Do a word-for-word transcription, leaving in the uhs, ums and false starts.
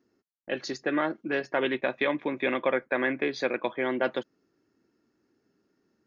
El sistema de estabilización funcionó correctamente y se recogieron datos.